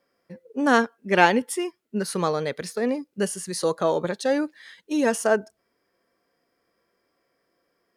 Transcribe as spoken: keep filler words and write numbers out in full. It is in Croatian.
na granici, da su malo nepristojni, da se s visoka obraćaju i ja sad